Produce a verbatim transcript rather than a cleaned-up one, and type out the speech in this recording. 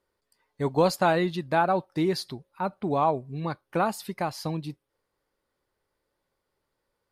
Eu gostaria de dar ao texto atual uma classificação de